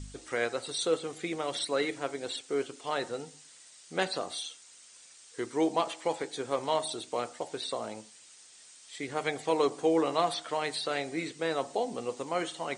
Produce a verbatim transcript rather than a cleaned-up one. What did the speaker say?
the prayer that a certain female slave having a spirit of python met us, who brought much profit to her masters by prophesying. She, having followed Paul and us, cried, saying, These men are bondmen of the Most High